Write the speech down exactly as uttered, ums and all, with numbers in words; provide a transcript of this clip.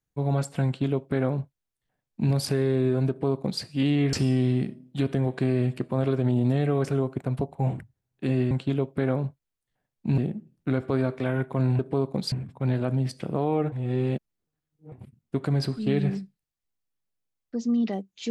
Un poco más tranquilo, pero no sé dónde puedo conseguir, si yo tengo que, que ponerle de mi dinero, es algo que tampoco eh, tranquilo, pero eh, lo he podido aclarar con, le puedo conseguir con el administrador. Eh, ¿tú qué me sugieres? Mm, pues mira,